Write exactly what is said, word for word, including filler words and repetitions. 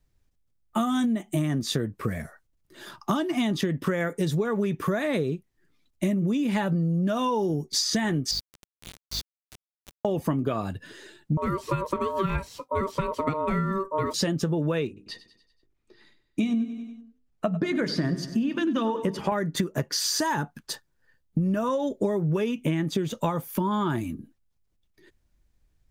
unanswered prayer. Unanswered prayer is where we pray and we have no sense from God, no sense of a weight. In a bigger sense, even though it's hard to accept, no or wait answers are fine.